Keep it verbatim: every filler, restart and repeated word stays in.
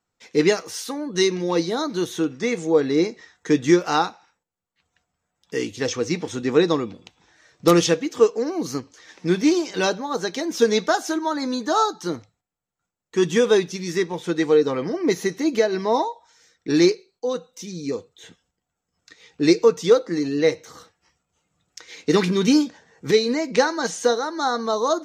eh bien, sont des moyens de se dévoiler que Dieu a et qu'il a choisi pour se dévoiler dans le monde. Dans le chapitre onze, nous dit le Admor Hazaken, ce n'est pas seulement les midot que Dieu va utiliser pour se dévoiler dans le monde, mais c'est également les otiyot. Les otiyot, les lettres. Et donc il nous dit, Veine gam asara ma'amarot